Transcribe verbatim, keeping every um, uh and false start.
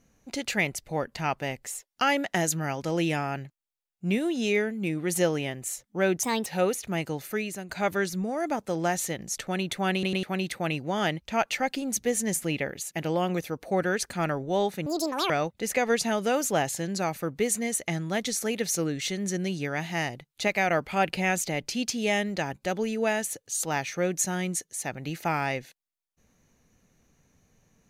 to transport topics. I'm Esmeralda Leon. New Year, New Resilience. Road Signs host Michael Freeze uncovers more about the lessons twenty twenty to twenty twenty-one taught trucking's business leaders, and along with reporters Connor Wolf and Eugene Malero, discovers how those lessons offer business and legislative solutions in the year ahead. Check out our podcast at ttn.ws slash road signs 75.